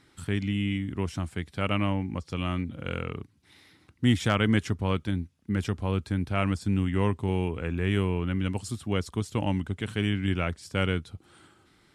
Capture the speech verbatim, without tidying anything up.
خیلی روشنفکرترن و مثلا می شهرهای متروپولیتن متروپولیتن تر مثل نیویورک و الی و نمیدونم بخصوص وست کوست و آمریکا که خیلی ریلکس تره